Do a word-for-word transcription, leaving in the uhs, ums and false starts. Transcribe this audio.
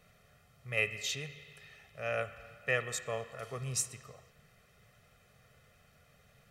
medici eh, per lo sport agonistico.